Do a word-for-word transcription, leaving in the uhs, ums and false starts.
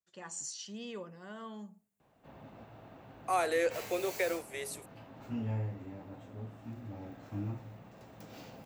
quer assistir ou não? Olha, quando eu quero ver se o